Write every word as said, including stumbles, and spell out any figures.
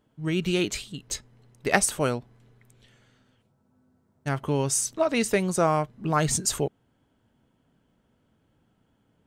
radiate heat. The S-foil. Now, of course, a lot of these things are licensed for